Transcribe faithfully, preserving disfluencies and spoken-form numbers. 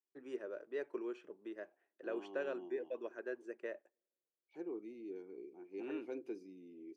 بيها بقى، بياكل ويشرب بيها، لو اشتغل آه. بيقبض وحدات ذكاء. حلوة دي، يعني هي حاجة إمم. فانتزي